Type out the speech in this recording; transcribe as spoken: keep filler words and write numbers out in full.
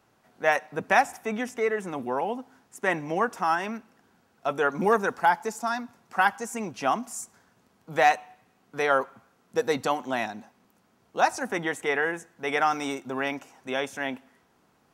that the best figure skaters in the world spend more time of their more of their practice time practicing jumps that they are that they don't land. Lesser figure skaters, they get on the, the rink, the ice rink,